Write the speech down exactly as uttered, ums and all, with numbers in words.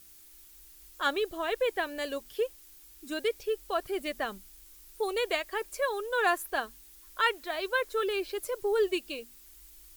আমি ভয় পেতাম না লক্ষ্মী, যদি ঠিক পথে যেতাম। ফোনে দেখাচ্ছে অন্য রাস্তা আর ড্রাইভার চলে এসেছে ভুল দিকে।